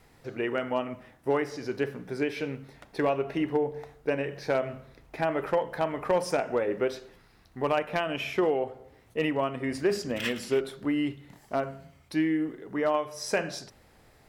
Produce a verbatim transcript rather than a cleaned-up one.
When one voices a different position to other people, then it um, can acro- come across that way. But what I can assure anyone who's listening is that we uh, do we are sensitive